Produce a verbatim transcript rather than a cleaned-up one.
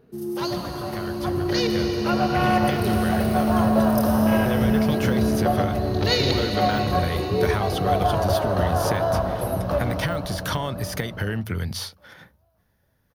There are little traces of her all over Mandalay, the house where a lot of the story is set, and the characters can't escape her influence.